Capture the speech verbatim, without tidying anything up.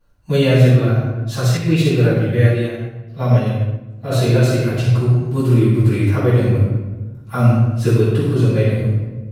मैया जेब्ला सासे बैसोगोरा बिबायारिया लामायाव लासै लासै आथिंखौ बुद्रुयै बुद्रुयै थाबायदोंमोन, आं जोबोद दुखुजों नायदोंमोन।